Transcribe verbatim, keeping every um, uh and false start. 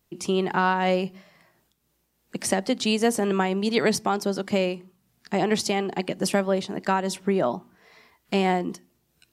eighteen, I accepted Jesus, and my immediate response was, okay, I understand, I get this revelation that God is real. And